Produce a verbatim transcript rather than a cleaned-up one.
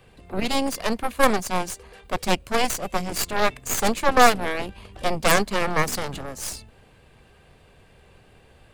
readings and performances that take place at the historic Central Library in downtown Los Angeles.